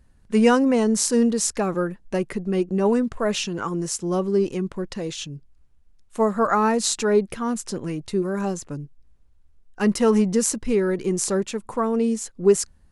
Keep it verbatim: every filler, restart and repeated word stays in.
The young men soon discovered they could make no impression on this lovely importation, for her eyes strayed constantly to her husband, until he disappeared in search of cronies, whiskey,